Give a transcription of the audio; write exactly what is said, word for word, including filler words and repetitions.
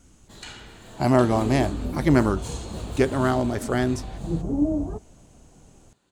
I remember going, man, I can remember getting around with my friends.